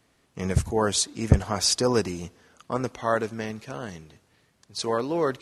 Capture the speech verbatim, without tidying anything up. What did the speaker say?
and of course even hostility on the part of mankind. And so our Lord